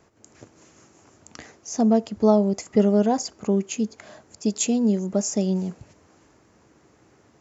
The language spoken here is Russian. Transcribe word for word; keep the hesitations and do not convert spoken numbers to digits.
собаки плавают в первый раз проучить в течении в бассейне